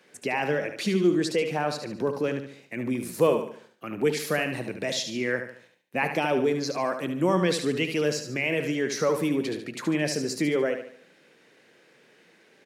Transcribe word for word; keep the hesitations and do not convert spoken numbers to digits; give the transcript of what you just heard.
gather at Peter Luger Steakhouse in Brooklyn, and we vote on which friend had the best year. That guy wins our enormous, ridiculous Man of the Year trophy, which is between us in the studio right